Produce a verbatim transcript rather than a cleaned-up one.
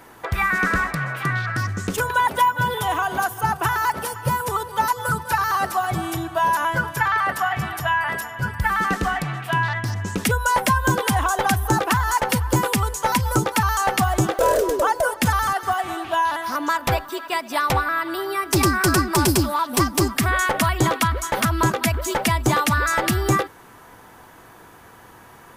चुमा जबल हलो सभाग के उतालू का गइल बा का गइल बा का गइल बा चुमा जबल हलो सभाग के उतालू का गइल बा हलू का गइल बा हमार देखी के जवानिया जान सोभे भूखा गइल बा हमार देखी के